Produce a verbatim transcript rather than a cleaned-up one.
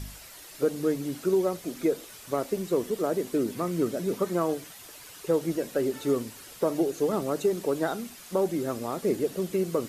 Gần mười nghìn ki lô gam phụ kiện và tinh dầu thuốc lá điện tử mang nhiều nhãn hiệu khác nhau. Theo ghi nhận tại hiện trường, toàn bộ số hàng hóa trên có nhãn, bao bì hàng hóa thể hiện thông tin bằng